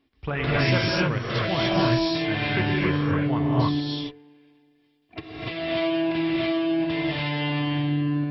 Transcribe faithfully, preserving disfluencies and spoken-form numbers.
Playing separate twice and different once.